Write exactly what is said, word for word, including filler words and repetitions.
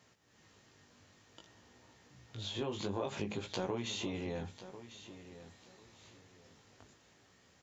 звезды в африке второй серия